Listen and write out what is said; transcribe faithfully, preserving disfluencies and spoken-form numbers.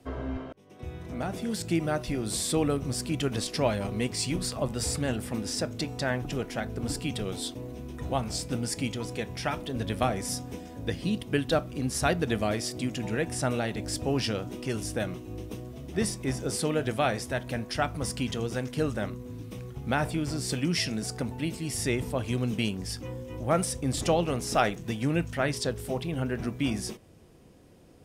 Matthews K. Matthews Solar Mosquito Destroyer makes use of the smell from the septic tank to attract the mosquitoes. Once the mosquitoes get trapped in the device, the heat built up inside the device due to direct sunlight exposure kills them. This is a solar device that can trap mosquitoes and kill them. Matthews' solution is completely safe for human beings. Once installed on site, the unit priced at fourteen hundred rupees